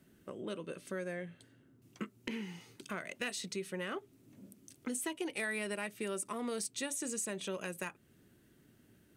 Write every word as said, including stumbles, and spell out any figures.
a little bit further. All right, that should do for now. The second area that I feel is almost just as essential as that